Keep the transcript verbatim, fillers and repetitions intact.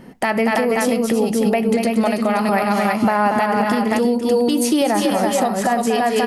তাদেরকে হচ্ছে একটু ব্যাকডেটেড মনে করা হয় বা তাদেরকে একটু পিছিয়ে রাখা হয় সব কাজে,